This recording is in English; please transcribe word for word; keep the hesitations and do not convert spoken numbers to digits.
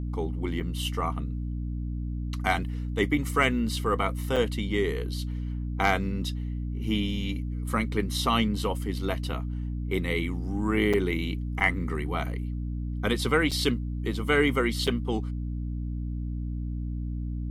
called William Strahan. And they've been friends for about thirty years. And he, Franklin, signs off his letter in a really angry way. And it's a very sim- it's a very, very simple